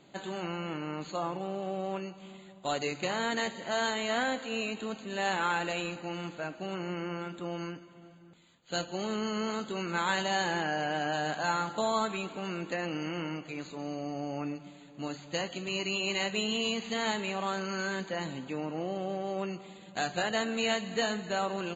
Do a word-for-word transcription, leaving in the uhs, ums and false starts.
تنصرون قد كانت آياتي تتلى عليكم فكنتم فكنتم على أعقابكم تنكصون مستكبرين به سامرا تهجرون أفلم يدبروا